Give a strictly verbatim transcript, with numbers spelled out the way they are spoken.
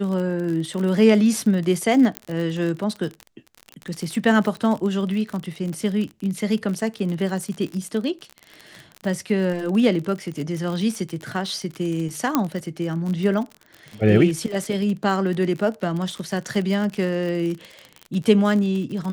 sur, euh, sur le réalisme des scènes. Euh, je pense que, que c'est super important aujourd'hui quand tu fais une série, une série comme ça qui a une véracité historique. Parce que oui, à l'époque, c'était des orgies, c'était trash, c'était ça, en fait, c'était un monde violent. Ouais, Et oui. si la série parle de l'époque, ben, moi, je trouve ça très bien qu'il témoigne, il, il rend